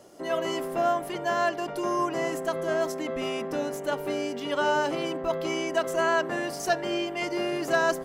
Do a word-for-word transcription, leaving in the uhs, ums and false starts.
Les formes finales de tous les starters, Sleepy, Toad, Starfy, Jiraim, Porky, Dark, Samus, Sammy, Medusa,